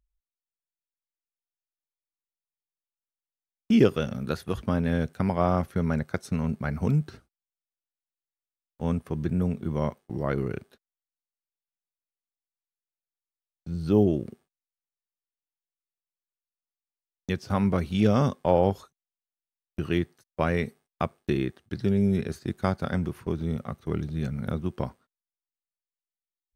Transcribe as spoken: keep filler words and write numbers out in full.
Tiere, das wird meine Kamera für meine Katzen und meinen Hund und Verbindung über Wired. So. Jetzt haben wir hier auch Gerät zwei Update. Bitte legen Sie die S D-Karte ein, bevor Sie aktualisieren. Ja, super.